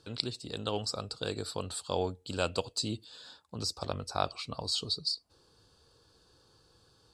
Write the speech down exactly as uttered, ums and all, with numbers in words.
Selbstverständlich die Änderungsanträge von Frau Ghilardotti und des Parlamentarischen Ausschusses.